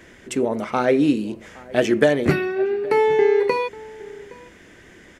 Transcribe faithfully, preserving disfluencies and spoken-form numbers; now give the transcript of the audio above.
to on the high E as you're bending.